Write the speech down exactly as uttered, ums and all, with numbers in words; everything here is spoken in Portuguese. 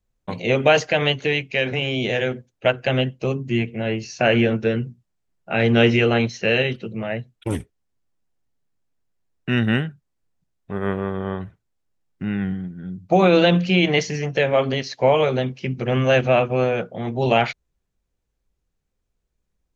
Eu basicamente, eu e Kevin, era praticamente todo dia que nós saíamos andando. Aí nós ia lá em Sé e tudo mais. Uhum. Ah, hum. Pô, eu lembro que nesses intervalos da escola, eu lembro que Bruno levava uma bolacha.